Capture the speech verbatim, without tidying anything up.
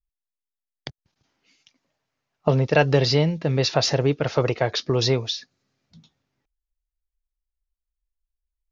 El nitrat d'argent també es fa servir per fabricar explosius.